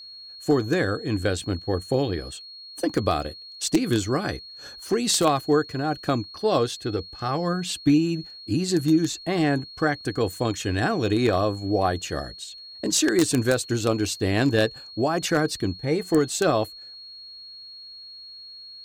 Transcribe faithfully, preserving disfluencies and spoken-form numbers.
for their investment portfolios. Think about it. Steve is right. Free software cannot come close to the power, speed, ease of use, and practical functionality of Y-Charts. And serious investors understand that Y-Charts can pay for itself